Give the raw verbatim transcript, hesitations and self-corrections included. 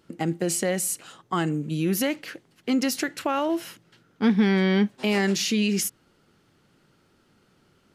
emphasis on music in District twelve. Mm-hmm. And she